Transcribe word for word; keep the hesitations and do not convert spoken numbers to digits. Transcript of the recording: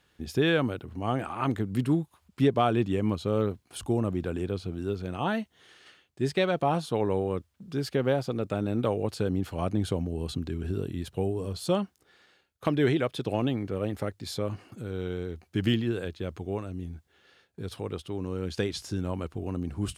ministerium, at departementet, ah, kan vi, du bliver bare lidt hjemme, og så skåner vi dig lidt, og så videre. Så nej, det skal være barselsorlov, og det skal være sådan, at der er en anden, der overtager mine forretningsområder, som det jo hedder i sproget. Og så kom det jo helt op til dronningen, der rent faktisk så øh, bevilgede, at jeg på grund af min, jeg tror, der stod noget i Statstiden om, at på grund af min hustru